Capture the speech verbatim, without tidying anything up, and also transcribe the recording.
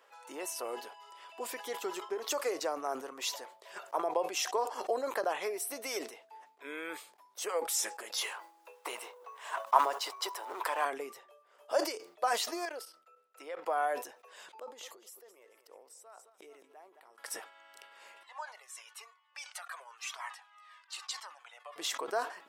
diye sordu. Bu fikir çocukları çok heyecanlandırmıştı. Ama babişko onun kadar hevesli değildi. Hmm, çok sıkıcı dedi. Ama Çıt Çıt Hanım kararlıydı. Hadi başlıyoruz diye bağırdı. Babişko istemeyerek de olsa yerinden kalktı. Limon ile Zeytin bir takım olmuşlardı. Çıt Çıt Hanım ile Babişko da